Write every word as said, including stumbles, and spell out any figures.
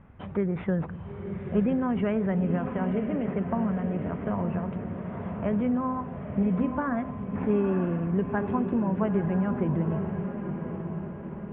des choses. Il dit non, joyeux anniversaire. J'ai dit mais c'est pas mon anniversaire aujourd'hui. Elle dit non, ne dis pas, hein, c'est le patron qui m'envoie de venir te donner.